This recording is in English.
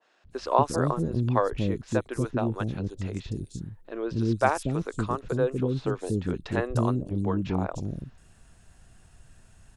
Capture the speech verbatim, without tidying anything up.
This offer on his part she accepted without much hesitation, and was dispatched with a confidential servant to attend on the newborn child.